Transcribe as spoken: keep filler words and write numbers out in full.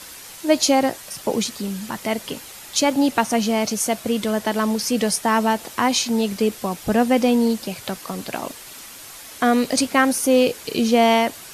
Večer s použitím baterky. Černí pasažéři se prý do letadla musí dostávat až někdy po provedení těchto kontrol. Um, říkám si, že